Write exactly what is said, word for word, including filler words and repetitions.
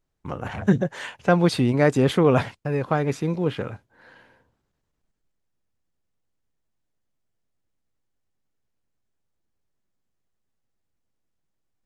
怎么了？三部曲应该结束了，还得换一个新故事了。